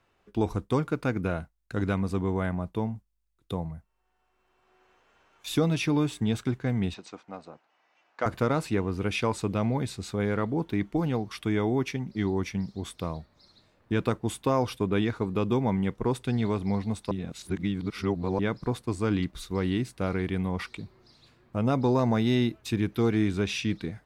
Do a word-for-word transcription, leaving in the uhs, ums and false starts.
плохо только тогда, когда мы забываем о том, кто мы. Все началось несколько месяцев назад. Как-то раз я возвращался домой со своей работы и понял, что я очень и очень устал. Я так устал, что, доехав до дома, мне просто невозможно стало. Я просто залип в своей старой реношке. Она была моей территорией защиты.